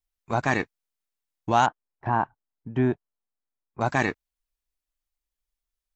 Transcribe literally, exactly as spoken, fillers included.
わかる。わ、か、る。わかる。